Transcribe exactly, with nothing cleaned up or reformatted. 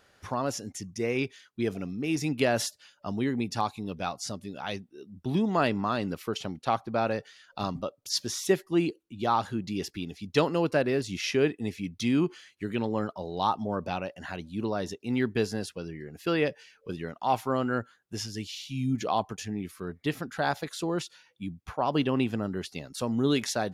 Promise. And today we have an amazing guest. Um, we're going to be talking about something that I blew my mind the first time we talked about it, um, but specifically Yahoo D S P. And if you don't know what that is, you should. And if you do, you're going to learn a lot more about it and how to utilize it in your business, whether you're an affiliate, whether you're an offer owner. This is a huge opportunity for a different traffic source you probably don't even understand. So I'm really excited